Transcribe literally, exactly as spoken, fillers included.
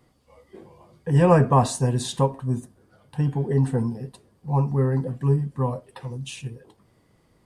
A yellow bus that is stopped with people entering it, one wearing a blue bright colored shirt.